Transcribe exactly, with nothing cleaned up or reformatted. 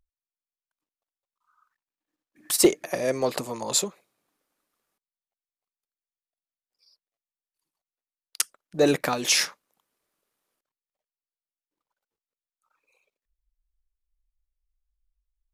Sì, è molto famoso. Del calcio.